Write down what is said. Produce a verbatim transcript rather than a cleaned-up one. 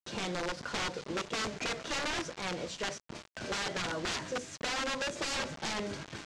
candles called Wicked Drip Candles, and it's just with uh, wax spell on the sides, and